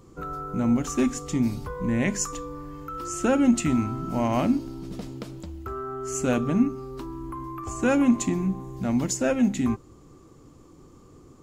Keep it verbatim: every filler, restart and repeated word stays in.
Number sixteen. Next, seventeen. one, seven, seventeen. Number seventeen.